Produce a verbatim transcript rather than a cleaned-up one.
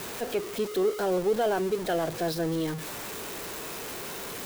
Aquest títol a algú de l'àmbit de l'artesania.